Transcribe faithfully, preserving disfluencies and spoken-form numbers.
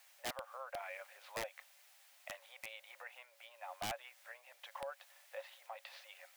Never heard I of his like. And he bade Ibrahim bin al-Mahdi bring him to court, that he might see him.